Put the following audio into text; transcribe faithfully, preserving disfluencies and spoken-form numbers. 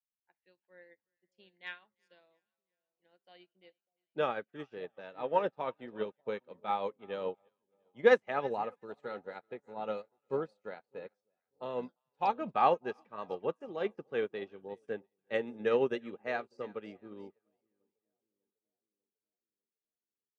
I feel for the team now, so you know, that's all you can do. No, I appreciate that. I wanna talk to you real quick about, you know, you guys have a lot of first round draft picks, a lot of first draft picks. Um, talk about this combo. What's it like to play with A'ja Wilson and know that you have somebody who